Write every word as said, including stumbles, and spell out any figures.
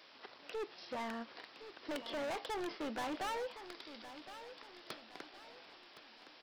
Good job. Victoria, can you say bye-bye?